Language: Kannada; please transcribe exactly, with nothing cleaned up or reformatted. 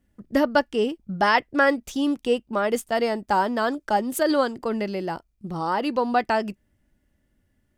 ಹುಟ್ದ್‌ಹಬ್ಬಕ್ಕೆ ಬ್ಯಾಟ್‌ಮ್ಯಾನ್ ಥೀಮ್ ಕೇಕ್ ಮಾಡಿಸ್ತಾರೆ ಅಂತ ನಾನ್ ಕನ್ಸಲ್ಲೂ ಅನ್ಕೊಂಡಿರ್ಲಿಲ್ಲ. ಭಾರೀ ಬೊಂಬಾಟಾಗಿತ್ತು!